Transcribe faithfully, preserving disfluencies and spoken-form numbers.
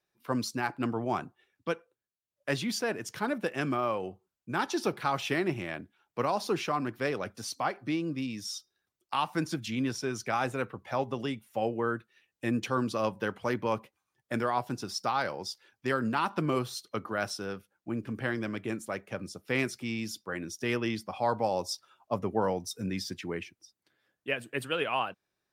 from snap number one. But as you said, it's kind of the M O, not just of Kyle Shanahan, but also Sean McVay. Like, despite being these offensive geniuses, guys that have propelled the league forward in terms of their playbook and their offensive styles, they are not the most aggressive when comparing them against like Kevin Stefanski's, Brandon Staley's, the Harbaughs of the worlds in these situations. Yeah, it's, it's really odd.